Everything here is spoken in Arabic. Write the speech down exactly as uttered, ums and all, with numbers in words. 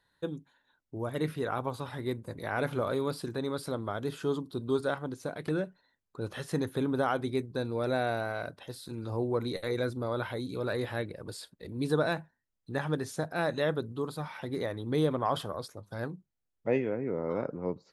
وعرف يلعبها صح جدا. يعني عارف لو اي ممثل تاني مثلا ما عرفش يظبط الدور زي احمد السقا كده، كنت تحس ان الفيلم ده عادي جدا، ولا تحس ان هو ليه اي لازمه ولا حقيقي ولا اي حاجه. بس الميزه بقى ان احمد السقا لعب الدور صح ج- يعني مية من عشرة اصلا، فاهم؟ ايوه ايوه، لا ده هو